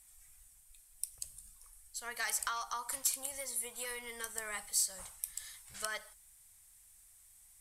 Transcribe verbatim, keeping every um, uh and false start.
Sorry guys, I'll, I'll continue this video in another episode, but